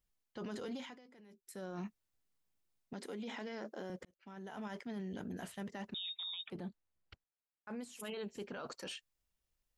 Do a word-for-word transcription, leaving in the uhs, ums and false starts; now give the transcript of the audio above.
طب ما تقولي حاجة كانت آه، ما تقولي حاجة آه، كانت معلقة معاك من ال... من الأفلام بتاعت كده، حمس شوية للفكرة أكتر.